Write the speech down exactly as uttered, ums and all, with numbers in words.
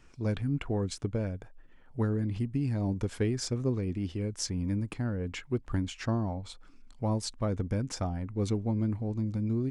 led him towards the bed, wherein he beheld the face of the lady he had seen in the carriage with Prince Charles, whilst by the bedside was a woman holding the newly